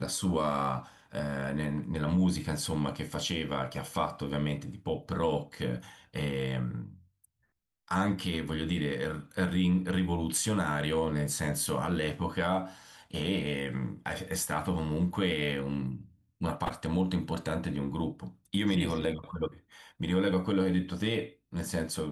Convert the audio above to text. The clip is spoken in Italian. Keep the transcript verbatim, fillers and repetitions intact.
la sua, eh, ne- nella musica, insomma, che faceva, che ha fatto ovviamente di pop rock, ehm, anche, voglio dire, ri- rivoluzionario, nel senso all'epoca, e ehm, è, è stato comunque un- una parte molto importante di un gruppo. Io mi Sì, sì. ricollego a quello che, mi ricollego a quello che hai detto te, nel senso